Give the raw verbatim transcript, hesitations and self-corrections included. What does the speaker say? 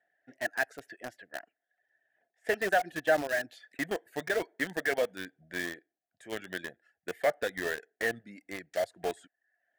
and access to Instagram. Same things happen to Ja Morant. Even forget even forget about the, the two hundred million. The fact that you're an N B A basketball